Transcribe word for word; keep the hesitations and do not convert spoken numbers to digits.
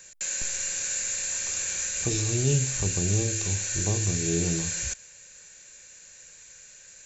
позвони абоненту баба лена